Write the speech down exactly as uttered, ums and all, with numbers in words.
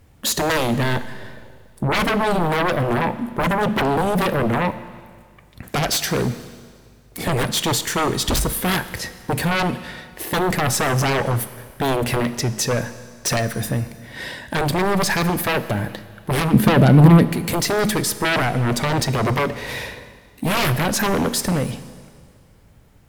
to me that whether we know it or not, whether we believe it or not, that's true. And that's just true. It's just a fact. We can't think ourselves out of being connected to, to everything. And many of us haven't felt that. We haven't felt that. And we're going to continue to explore that in our time together. But yeah, that's how it looks to me.